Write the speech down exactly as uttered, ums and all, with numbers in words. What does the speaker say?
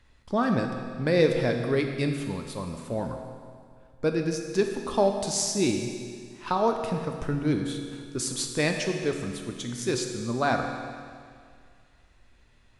Climate may have had great influence on the former, but it is difficult to see how it can have produced the substantial difference which exists in the latter.